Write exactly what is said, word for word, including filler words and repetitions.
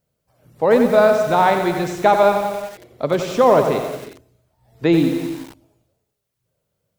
For in verse nine we discover of a surety the